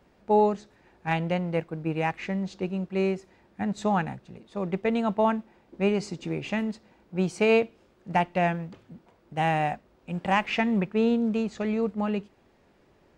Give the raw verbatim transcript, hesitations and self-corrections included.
pores, and then there could be reactions taking place and so on actually. So depending upon various situations we say that um, the interaction between the solute molecule